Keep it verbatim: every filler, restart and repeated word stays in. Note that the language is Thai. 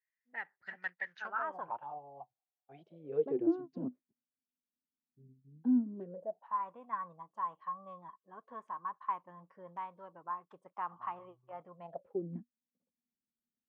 แบบเปค็น มันเป็นแตชั่่ววโ่มงาสม เหรอเธอ? เฮ้ย ดี เฮ้ย เดมัีน ๋ยว เดี๋ยวฉันจด อือืม เหม มือนมันจะพายได้นานอยู่นะ จ่ายครั้งหนึ่งอะ แล้วเธอสามารถพายตอนกลางคืนได้ด้วย แบบว่ากิจกรรมอพายเรืะ อดูแมงกะพรุนน่ะ